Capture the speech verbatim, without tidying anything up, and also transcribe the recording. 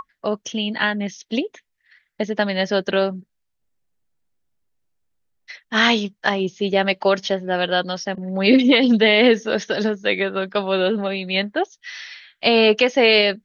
o Clean and Split. Ese también es otro. Ay, ay, sí, ya me corchas, la verdad no sé muy bien de eso, solo sé que son como dos movimientos eh, que se